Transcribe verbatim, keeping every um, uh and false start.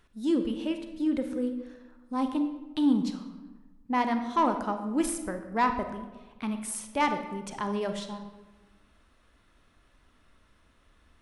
You behaved beautifully, like an angel, Madame Holikov whispered rapidly and ecstatically to Alyosha.